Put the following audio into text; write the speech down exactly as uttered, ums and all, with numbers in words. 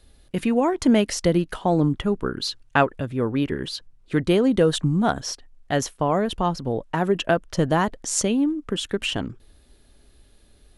If you are to make steady column topers out of your readers, your daily dose must, as far as possible, average up to that same prescription.